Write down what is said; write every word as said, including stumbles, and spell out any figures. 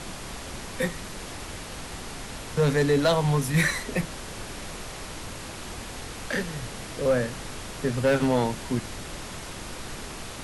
J'avais les larmes aux yeux. Ouais, c'est vraiment cool.